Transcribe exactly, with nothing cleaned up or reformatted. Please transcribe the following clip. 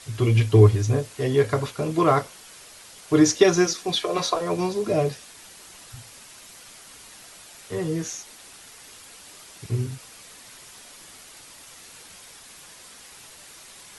estrutura de torres, né? E aí acaba ficando buraco. Por isso que às vezes funciona só em alguns lugares. É isso. Hum.